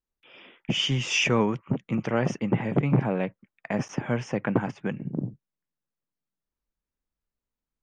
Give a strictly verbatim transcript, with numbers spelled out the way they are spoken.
She showed interest in having Halleck as her second husband.